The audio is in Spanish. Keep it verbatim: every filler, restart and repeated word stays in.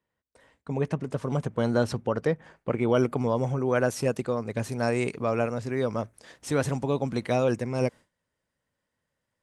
Como que estas plataformas te pueden dar soporte, porque igual como vamos a un lugar asiático donde casi nadie va a hablar nuestro idioma, sí va a ser un poco complicado el tema de la